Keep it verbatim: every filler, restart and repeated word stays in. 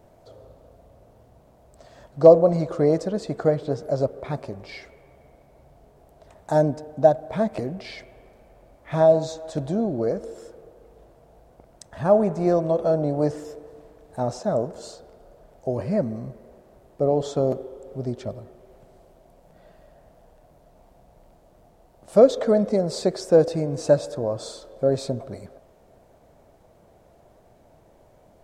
God, when He created us, He created us as a package. And that package has to do with how we deal not only with ourselves or Him, but also with each other. First Corinthians six thirteen says to us, very simply,